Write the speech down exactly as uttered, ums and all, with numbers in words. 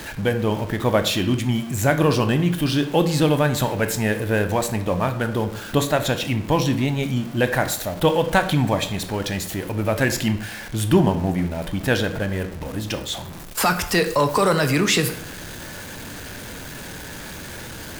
Będą opiekować się ludźmi zagrożonymi, którzy odizolowani są obecnie we własnych domach. Będą dostarczać im pożywienie i lekarstwa. To o takim właśnie społeczeństwie obywatelskim z dumą mówił na Twitterze premier Boris Johnson. Fakty o koronawirusie w